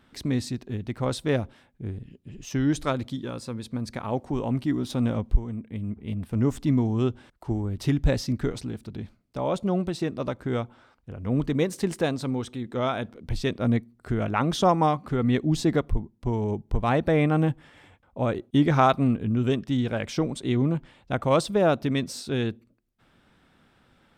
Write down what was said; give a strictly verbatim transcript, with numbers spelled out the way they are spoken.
Det kan også være øh, søgestrategier, altså hvis man skal afkode omgivelserne og på en, en, en fornuftig måde kunne tilpasse sin kørsel efter det. Der er også nogle patienter, der kører, eller nogle demenstilstande, som måske gør, at patienterne kører langsommere, kører mere usikker på, på, på vejbanerne, og ikke har den nødvendige reaktionsevne. Der kan også være demens, øh,